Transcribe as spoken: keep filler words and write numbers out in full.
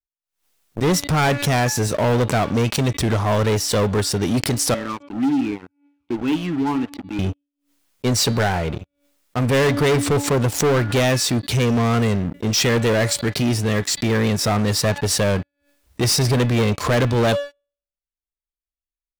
This podcast is all about making it through the holidays sober so that you can start off the new year the way you want it to be, in sobriety. I'm very grateful for the four guests who came on and, and shared their expertise and their experience on this episode. This is going to be an incredible episode.